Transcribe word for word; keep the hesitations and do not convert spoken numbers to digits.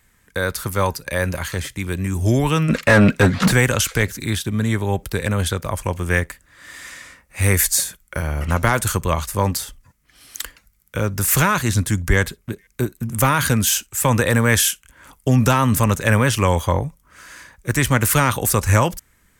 het geweld en de agressie die we nu horen. En het tweede aspect is de manier waarop de N O S dat de afgelopen week heeft uh, naar buiten gebracht. Want uh, de vraag is natuurlijk, Bert, uh, wagens van de N O S ontdaan van het N O S-logo. Het is maar de vraag of dat helpt.